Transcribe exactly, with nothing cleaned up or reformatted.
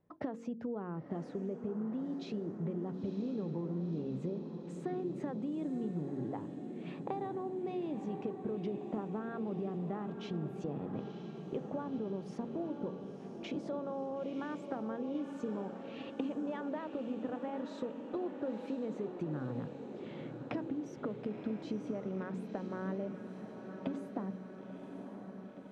situata sulle pendici dell'Appennino bolognese senza dirmi nulla. Erano mesi che progettavamo di andarci insieme e quando l'ho saputo ci sono rimasta malissimo e mi è andato di traverso tutto il fine settimana. Capisco che tu ci sia rimasta male. È stato